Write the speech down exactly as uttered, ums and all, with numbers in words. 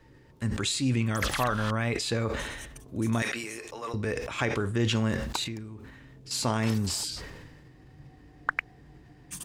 and perceiving our partner, right? So we might be a little bit hyper vigilant to signs